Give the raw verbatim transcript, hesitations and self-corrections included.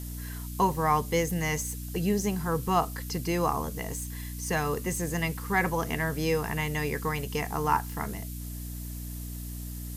overall business using her book to do all of this. So this is an incredible interview, and I know you're going to get a lot from it.